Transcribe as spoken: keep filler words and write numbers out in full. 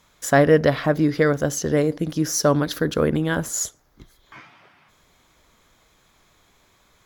Excited to have you here with us today. Thank you so much for joining us.